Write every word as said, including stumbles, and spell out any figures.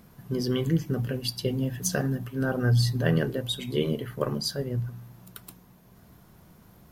Незамедлительно провести неофициальное пленарное заседание для обсуждения реформы Совета.